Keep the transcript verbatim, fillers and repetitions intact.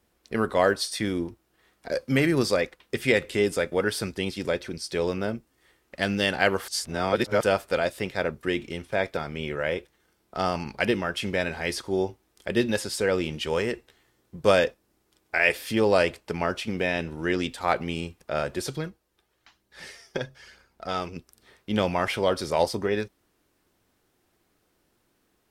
in regards to uh, maybe it was like if you had kids, like what are some things you'd like to instill in them? And then I ref- now it's stuff that I think had a big impact on me, right? Um, I did marching band in high school. I didn't necessarily enjoy it, but I feel like the marching band really taught me uh, discipline. um, you know, martial arts is also great.